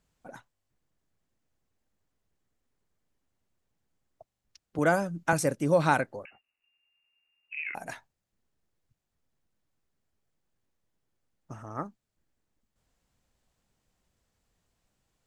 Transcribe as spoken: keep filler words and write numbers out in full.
Voilà. Pura acertijo hardcore. Para. Ajá.